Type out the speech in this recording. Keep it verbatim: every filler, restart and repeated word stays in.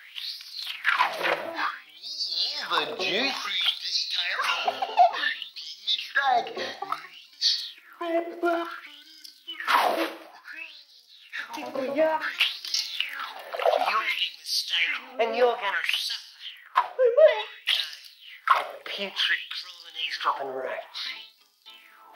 The juicy detail. Big mistake. Your big mistake, and you're gonna suffer. A putrid, crawling, eavesdropping rat.